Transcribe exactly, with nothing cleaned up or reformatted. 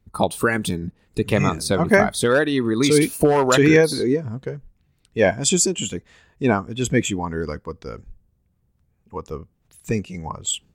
called Frampton that came Man, out in seventy-five. Okay. So already released so he, four records. So he has, yeah, okay. Yeah, it's just interesting. You know, it just makes you wonder, like, what the what the thinking was.